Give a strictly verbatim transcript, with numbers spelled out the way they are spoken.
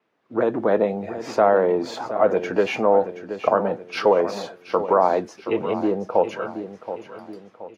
Red wedding saris are the traditional garment choice for brides in Indian culture.